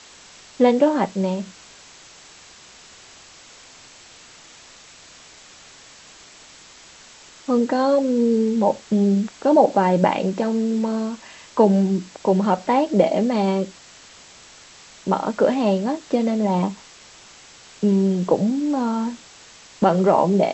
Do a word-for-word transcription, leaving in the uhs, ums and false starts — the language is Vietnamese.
Lên kế hoạch nè. Hương có một có một vài bạn trong ờ, cùng cùng hợp tác để mà mở cửa hàng á, cho nên là ừm, cũng ờ, bận rộn để